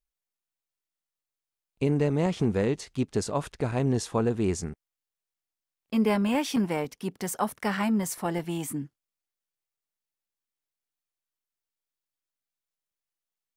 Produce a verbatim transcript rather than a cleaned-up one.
In der Märchenwelt gibt es oft geheimnisvolle Wesen. In der Märchenwelt gibt es oft geheimnisvolle Wesen.